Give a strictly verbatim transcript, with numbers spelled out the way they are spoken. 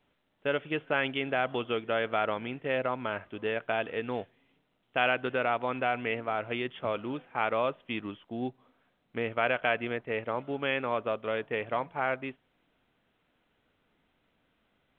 ترافیک سنگین در بزرگراه ورامین تهران محدوده قلعه نو. تردد روان در محورهای چالوس، هراس، فیروزکوه، محور قدیم تهران، بومهن، آزادراه تهران، پردیس